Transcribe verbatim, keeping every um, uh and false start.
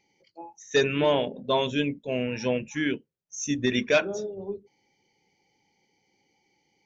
sainement dans une conjoncture si délicate?